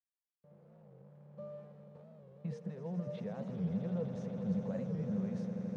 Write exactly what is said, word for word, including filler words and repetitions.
Estreou no teatro em mil novecentos e quarenta e dois